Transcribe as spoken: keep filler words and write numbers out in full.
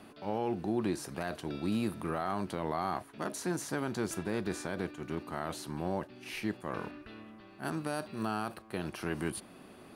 all goodies that we've grown to love. But since seventies they decided to do cars more cheaper, and that not contributes